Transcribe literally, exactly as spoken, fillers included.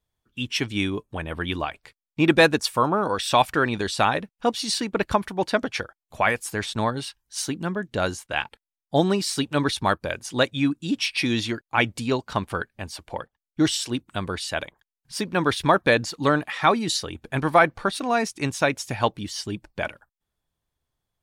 each of you whenever you like. Need a bed that's firmer or softer on either side? Helps you sleep at a comfortable temperature. Quiets their snores? Sleep Number does that. Only Sleep Number smart beds let you each choose your ideal comfort and support, your Sleep Number setting. Sleep Number smart beds learn how you sleep and provide personalized insights to help you sleep better.